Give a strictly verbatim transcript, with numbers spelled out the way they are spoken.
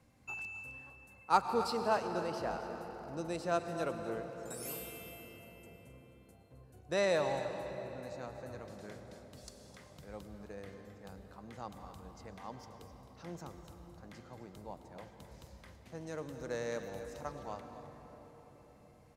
Aku Cinta Indonesia, 인도네시아 팬 여러분들 안녕. 네, 어, 인도네시아 팬 여러분들, 여러분들에 대한 감사한 마음을 제 마음속에 항상 간직하고 있는 것 같아요. 팬 여러분들의 뭐 사랑과